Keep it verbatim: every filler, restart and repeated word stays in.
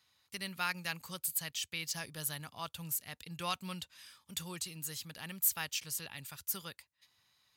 der den Wagen dann kurze Zeit später über seine Ortungs-App in Dortmund und holte ihn sich mit einem Zweitschlüssel einfach zurück.